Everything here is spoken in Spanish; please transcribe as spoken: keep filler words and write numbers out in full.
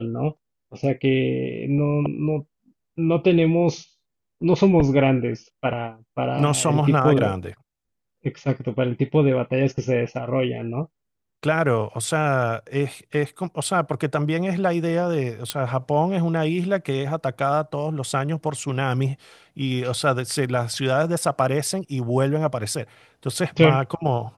¿no? O sea que no, no, no tenemos, no somos grandes para, No para el somos nada tipo de, grande. exacto, para el tipo de batallas que se desarrollan, ¿no? Claro, o sea, es, es, com- o sea, porque también es la idea de, o sea, Japón es una isla que es atacada todos los años por tsunamis y, o sea, de- se- las ciudades desaparecen y vuelven a aparecer. Entonces Sí, va como,